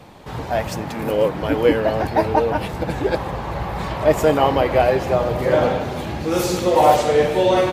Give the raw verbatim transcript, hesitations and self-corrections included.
I actually do know my way around here a little bit. I send all my guys down here. Yeah. So this is the watchway. Full length.